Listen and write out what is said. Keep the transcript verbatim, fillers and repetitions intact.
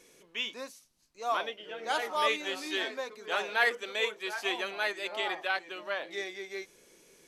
beat. This, yo, my nigga, Young Nice made this shit. Young Nice to make this shit. Young Nice, A K A the Doctor of Rap. Yeah, yeah, yeah.